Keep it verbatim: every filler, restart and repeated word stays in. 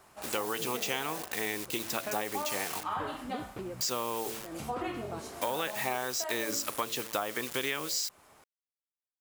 the original channel and King Tut Diving channel. So all it has is a bunch of dive-in videos.